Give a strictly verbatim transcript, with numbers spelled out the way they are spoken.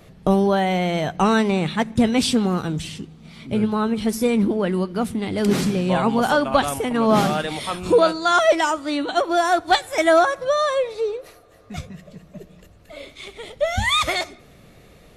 وأنا حتى مشي ما أمشي. الإمام الحسين هو اللي وقفنا لرجلي عمره أربع سنوات، والله العظيم عمره أربع سنوات ما أمشي.